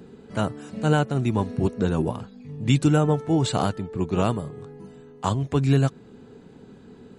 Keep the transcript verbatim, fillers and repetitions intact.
ta- talatang limampu't dalawa. Dito lamang po sa ating programang Ang Paglalakbay.